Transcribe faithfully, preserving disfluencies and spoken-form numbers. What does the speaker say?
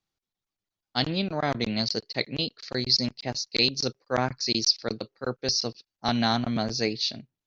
Onion routing is a technique for using cascades of proxies for the purpose of anonymization.